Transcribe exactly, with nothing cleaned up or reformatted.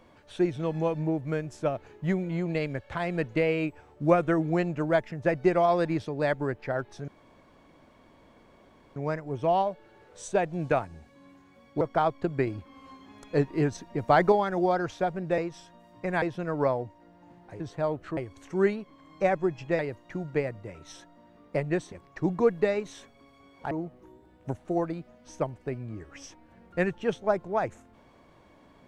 seasonal movements, uh, you, you name it, time of day, weather, wind directions. I did all of these elaborate charts. And when it was all said and done, worked out to be, it is if I go on the water seven days and days in a row, is held true. I have three average days, I have two bad days. And this, I have two good days, I do for forty something years. And it's just like life.